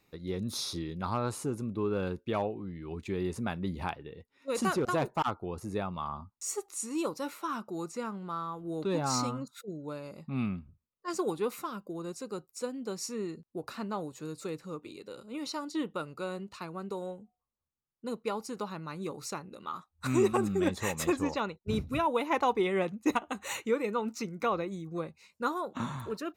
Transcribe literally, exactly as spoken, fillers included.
延迟，然后设这么多的标语，我觉得也是蛮厉害的。对，是只有在法国是这样吗？是只有在法国这样吗？我不清楚耶、啊、嗯，但是我觉得法国的这个真的是我看到我觉得最特别的，因为像日本跟台湾都那个标志都还蛮友善的嘛。嗯，嗯没错没错，就是叫你你不要危害到别人，这样有点那种警告的意味。然后我觉得